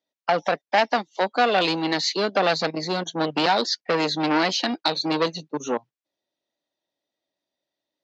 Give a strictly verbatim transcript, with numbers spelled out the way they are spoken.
El tractat enfoca l'eliminació de les emissions mundials que disminueixen els nivells d'ozó.